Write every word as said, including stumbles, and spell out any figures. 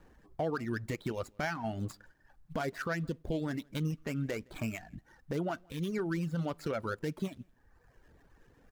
already ridiculous bounds by trying to pull in anything they can. They want any reason whatsoever. If they can't